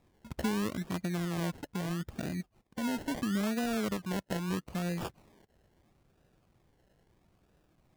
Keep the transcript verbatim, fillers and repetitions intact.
to improve my life long term. And there's just no way I would have met them because